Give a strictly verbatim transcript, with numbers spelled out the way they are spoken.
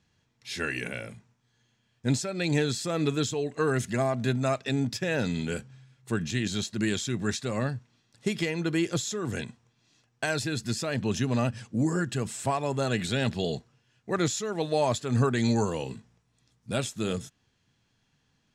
Sure you have. In sending his son to this old earth, God did not intend for Jesus to be a superstar. He came to be a servant. As his disciples, you and I, we're to follow that example. We're to serve a lost and hurting world. That's the